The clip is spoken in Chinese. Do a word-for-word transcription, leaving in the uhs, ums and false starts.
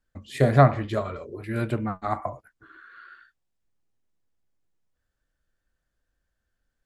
线上去交流，我觉得这蛮好的。